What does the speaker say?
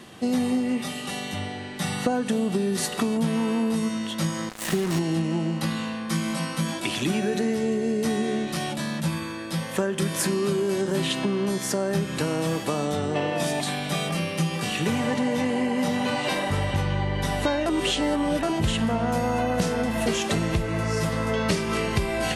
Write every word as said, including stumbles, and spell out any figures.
Weil du bist gut für mich. Ich liebe dich, weil du zur rechten Zeit da warst. Ich liebe dich, weil du mich manchmal verstehst.